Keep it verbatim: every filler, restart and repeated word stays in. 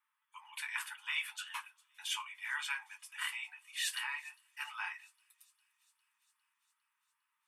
We moeten echter levens redden en solidair zijn met degenen die strijden en lijden.